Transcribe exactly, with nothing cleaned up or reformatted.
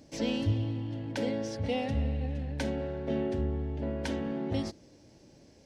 See this girl.